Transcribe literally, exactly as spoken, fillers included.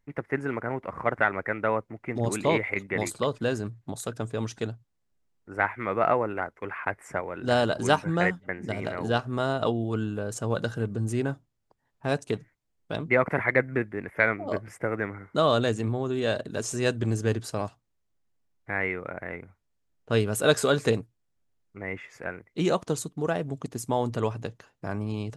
انت بتنزل مكان واتأخرت على المكان دوت، ممكن تقول ايه مواصلات حجة ليك؟ مواصلات لازم مواصلات كان فيها مشكلة. زحمة بقى، ولا هتقول حادثة، ولا لا لا هتقول دخلت زحمة، لا لا بنزينة و... زحمة أو السواق داخل البنزينة، حاجات كده، فاهم. دي اكتر حاجات ب... ب... فعلا اه بنستخدمها. اه لازم، هو دي الأساسيات بالنسبة لي بصراحة. ايوه ايوه. طيب هسألك سؤال تاني. ماشي اسألني. ايه أكتر صوت مرعب ممكن تسمعه وأنت لوحدك يعني؟